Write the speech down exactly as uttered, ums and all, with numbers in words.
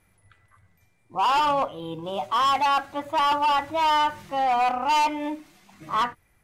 Wow, ini ada pesawatnya, keren. Aku